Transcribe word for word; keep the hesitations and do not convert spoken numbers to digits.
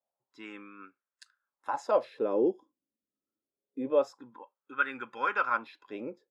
dem Wasserschlauch übers Gebo- über den Gebäuderand springt